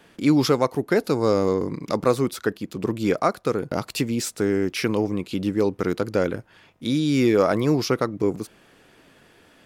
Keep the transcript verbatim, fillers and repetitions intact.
И уже вокруг этого образуются какие-то другие акторы, активисты, чиновники, девелоперы и так далее. И они уже как бы...